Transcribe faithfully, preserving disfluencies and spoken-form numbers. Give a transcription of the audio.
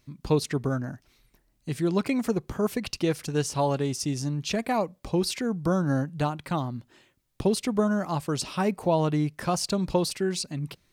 Poster Burner. If you're looking for the perfect gift this holiday season, check out poster burner dot com. Poster Burner offers high-quality custom posters and